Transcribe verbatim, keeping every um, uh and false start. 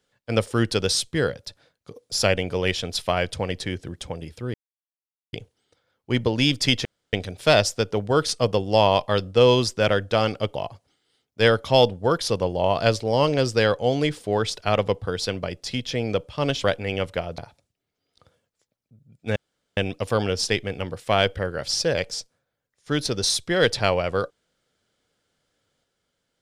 and the fruits of the Spirit, citing Galatians five twenty-two through twenty-three. We believe, teach, and confess that the works of the law are those that are done according to law. They are called works of the law as long as they are only forced out of a person by teaching the punishment threatening of God's wrath. And affirmative statement number five, paragraph six, fruits of the Spirit, however,